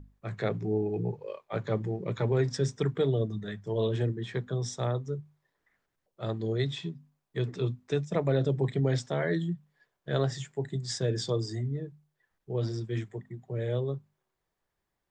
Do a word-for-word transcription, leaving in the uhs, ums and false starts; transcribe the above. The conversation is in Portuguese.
acabou, acabou, acabou a gente se atropelando, né? Então ela geralmente fica cansada à noite. Eu, eu tento trabalhar até um pouquinho mais tarde. Ela assiste um pouquinho de série sozinha, ou às vezes eu vejo um pouquinho com ela.